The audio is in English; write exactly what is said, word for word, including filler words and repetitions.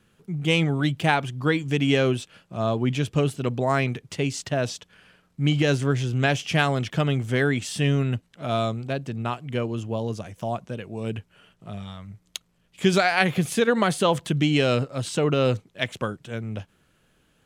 game recaps, great videos. Uh, we just posted a blind taste test. Miguez versus Mesh Challenge coming very soon. Um, that did not go as well as I thought that it would. Um, because I, I consider myself to be a, a soda expert, and